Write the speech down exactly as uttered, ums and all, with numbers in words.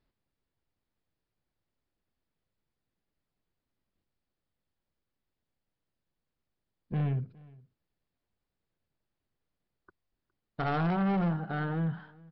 Ừ. À, à.